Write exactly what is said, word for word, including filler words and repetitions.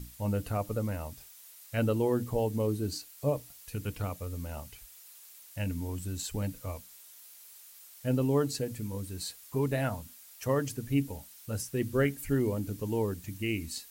on the top of the mount. And the Lord called Moses up to the top of the mount. And Moses went up. And the Lord said to Moses, Go down, charge the people, lest they break through unto the Lord to gaze